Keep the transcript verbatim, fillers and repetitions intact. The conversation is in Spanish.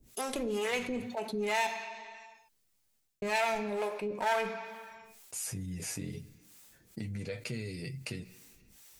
increíble que Shakira llegara a lo que hoy. Sí, sí. Y mira que, que